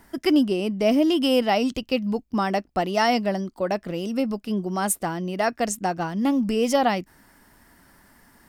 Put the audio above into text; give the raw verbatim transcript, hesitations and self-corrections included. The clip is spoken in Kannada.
ಗ್ರಾಹಕನಿಗೆ ದೆಹಲಿಗೆ ರೈಲ್ ಟಿಕೆಟ್ ಬುಕ್ ಮಾಡಕ್ ಪರ್ಯಾಯಗಳನ್ ಕೊಡಕ್ ರೈಲ್ವೆ ಬುಕಿಂಗ್ ಗುಮಾಸ್ತ ನಿರಾಕರ್ಸ್ದಾಗ ನಂಗ್ ಬೇಜಾರಾಯ್ತು.